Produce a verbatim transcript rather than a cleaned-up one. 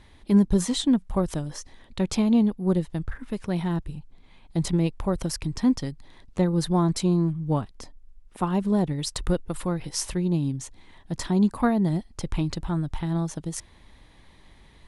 In the position of Porthos, D'Artagnan would have been perfectly happy, and to make Porthos contented, there was wanting, what? Five letters to put before his three names, a tiny coronet to paint upon the panels of his